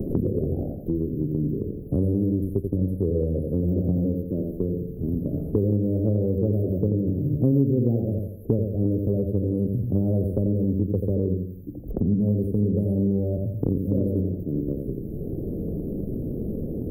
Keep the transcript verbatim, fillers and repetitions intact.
And then maybe six months for in August, that's it. Sitting there, oh, what I was doing. And we did like a flip on the collection, and, and all of a sudden, then people started noticing the brand more. And, and,